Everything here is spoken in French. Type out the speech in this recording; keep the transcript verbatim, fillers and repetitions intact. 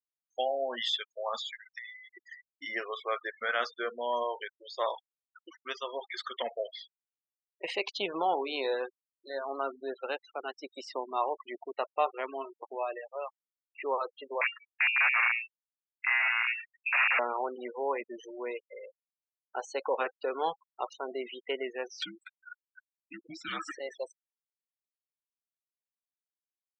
font, ils se font insulter, ils reçoivent des menaces de mort et tout ça. Je voulais savoir qu'est-ce que t'en penses. Effectivement, oui, euh, on a de vrais fanatiques ici au Maroc, du coup t'as pas vraiment le droit à l'erreur. Tu dois, tu dois à un haut niveau et de jouer assez correctement afin d'éviter les insultes. Du coup, c'est, c'est, ça,